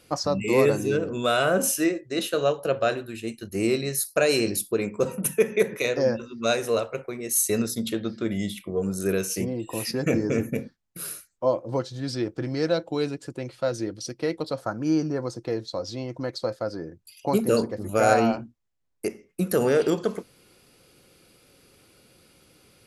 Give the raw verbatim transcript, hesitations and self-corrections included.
Nossa, adoro Beleza, anime. mas eh, deixa lá o trabalho do jeito deles para eles, por enquanto. Eu quero É, mesmo mais lá para conhecer no sentido turístico, vamos dizer assim. sim, com certeza. Ó, eu vou te dizer, primeira coisa que você tem que fazer, você quer ir com a sua família, você quer ir sozinho, como é que você vai fazer? Quanto tempo você Então, quer vai. ficar? Então, eu, eu tô